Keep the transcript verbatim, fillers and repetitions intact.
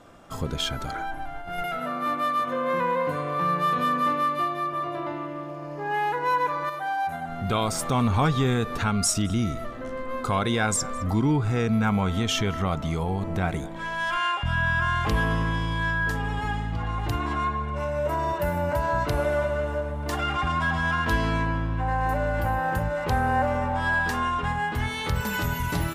خودش ندارم. داستان‌های تمثیلی، کاری از گروه نمایش رادیو دری.